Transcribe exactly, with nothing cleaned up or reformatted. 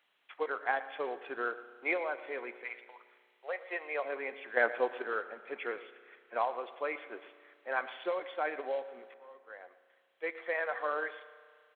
Twitter at Total Tutor, Neil S. Haley Facebook, LinkedIn, Neil Haley Instagram, Total Tutor, and Pinterest, and all those places. And I'm so excited to welcome the program. Big fan of hers.